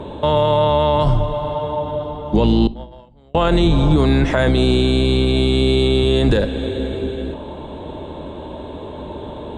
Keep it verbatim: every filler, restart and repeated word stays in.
والله غني حميد.